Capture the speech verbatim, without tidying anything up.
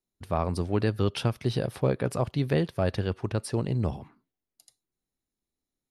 waren sowohl der wirtschaftliche Erfolg als auch die weltweite Reputation enorm.